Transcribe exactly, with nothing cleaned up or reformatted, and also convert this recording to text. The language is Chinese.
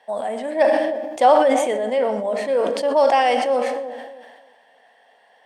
我来就是脚本写的那种模式，最后大概就是